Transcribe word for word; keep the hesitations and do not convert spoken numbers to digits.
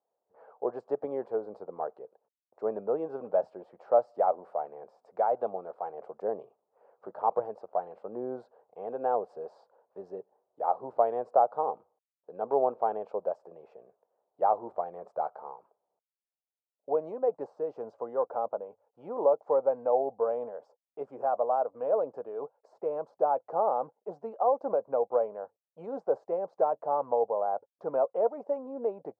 Or just dipping your toes into the market? Join the millions of investors who trust Yahoo Finance to guide them on their financial journey. For comprehensive financial news and analysis, visit yahoo finance dot com, the number one financial destination, yahoo finance dot com. When you make decisions for your company, you look for the no-brainers. If you have a lot of mailing to do, stamps dot com is the ultimate no-brainer. Use the stamps dot com mobile app to mail everything you need to